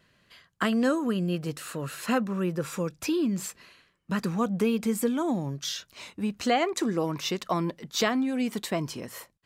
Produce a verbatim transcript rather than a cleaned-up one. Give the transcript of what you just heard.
I know we need it for February the fourteenth, but what date is the launch? We plan to launch it on January the twentieth.